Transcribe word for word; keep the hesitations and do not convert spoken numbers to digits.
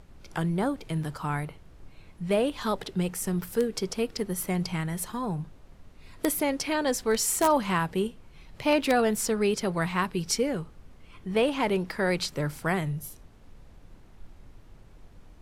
a note in the card. They helped make some food to take to the Santanas' home. The Santanas were so happy. Pedro and Sarita were happy too. They had encouraged their friends.